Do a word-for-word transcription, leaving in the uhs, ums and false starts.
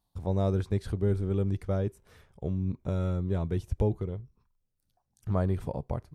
van nou, er is niks gebeurd, we willen hem niet kwijt. Om um, ja, een beetje te pokeren. Maar in ieder geval apart.